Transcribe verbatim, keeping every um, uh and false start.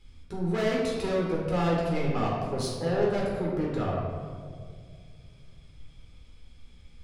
To wait till the tide came up was all that could be done.